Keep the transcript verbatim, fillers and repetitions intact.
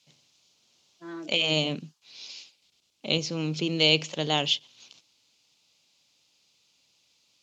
Ah, eh, es un fin de extra large.